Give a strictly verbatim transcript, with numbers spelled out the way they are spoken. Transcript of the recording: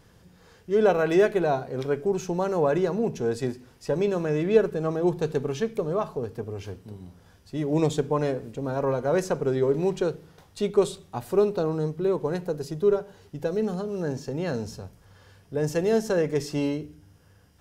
Y hoy la realidad es que la, el recurso humano varía mucho. Es decir, si a mí no me divierte, no me gusta este proyecto, me bajo de este proyecto. Mm. ¿Sí? Uno se pone, yo me agarro la cabeza, pero digo, hoy muchos chicos afrontan un empleo con esta tesitura y también nos dan una enseñanza. La enseñanza de que si